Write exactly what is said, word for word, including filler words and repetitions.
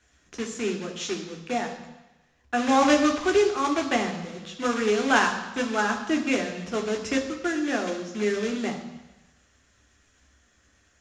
to see what she would get. And while they were putting on the bandage, Maria laughed and laughed again till the tip of her nose nearly met.